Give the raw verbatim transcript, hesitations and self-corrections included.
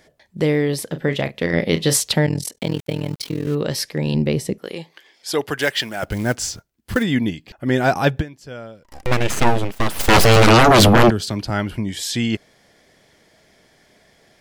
there's a projector. It just turns anything into a screen, basically. So projection mapping, that's pretty unique. I mean, I, I've been to many films and festivals, and I always wonder sometimes when you see